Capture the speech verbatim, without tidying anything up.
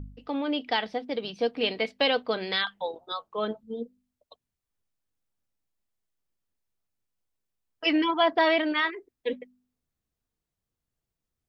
Comunicarse al servicio de clientes, pero con Apple, no con... Pues no vas a ver nada.